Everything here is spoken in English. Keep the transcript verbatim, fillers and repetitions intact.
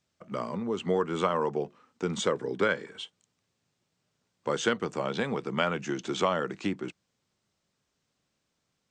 Down was more desirable than several days. By sympathizing with the manager's desire to keep his